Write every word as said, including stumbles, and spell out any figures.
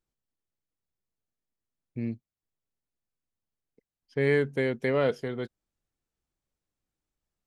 Mm. Sí, te, te iba a decir, de